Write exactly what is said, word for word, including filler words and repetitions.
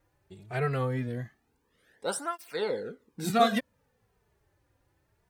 I don't know either. That's not fair. It's not.